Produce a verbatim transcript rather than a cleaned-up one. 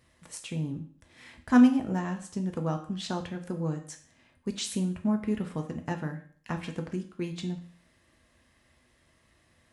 the stream, coming at last into the welcome shelter of the woods, which seemed more beautiful than ever after the bleak region of